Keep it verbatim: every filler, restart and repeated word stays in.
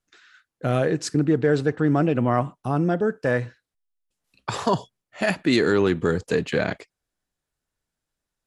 Uh, it's going to be a Bears victory Monday tomorrow on my birthday. Oh, happy early birthday, Jack.